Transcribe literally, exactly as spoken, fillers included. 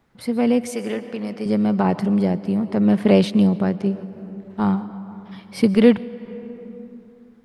सबसे पहले एक सिगरेट पीने थी, जब मैं बाथरूम जाती हूँ तब मैं फ्रेश नहीं हो पाती। हाँ, सिगरेट